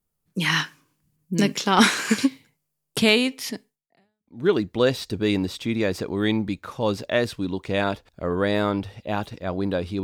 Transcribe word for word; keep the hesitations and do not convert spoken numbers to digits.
Yeah, mm. na klar. Kate? Really blessed to be in the studios that we're in because as we look out around out our window here,